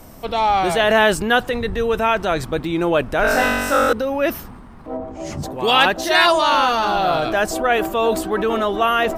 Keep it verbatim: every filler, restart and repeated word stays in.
This ad has nothing to do with hot dogs, but do you know what does have something to do with? Squatchella! That's right, folks. We're doing a live